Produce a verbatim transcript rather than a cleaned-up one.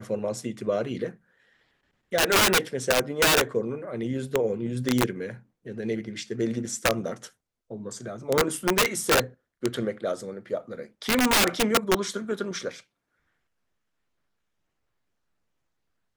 performansı itibariyle. Yani örnek mesela dünya rekorunun hani yüzde on, yüzde yirmi ya da ne bileyim işte belli bir standart olması lazım. Onun üstünde ise götürmek lazım olimpiyatlara. Kim var kim yok doluşturup götürmüşler.